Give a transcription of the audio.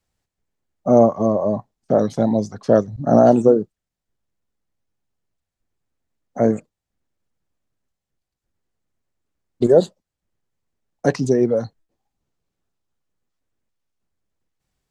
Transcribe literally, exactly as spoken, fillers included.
اه اه اه فعلا فاهم قصدك فعلا. انا انا زيك. ايوه. بجد؟ اكل زي ايه بقى؟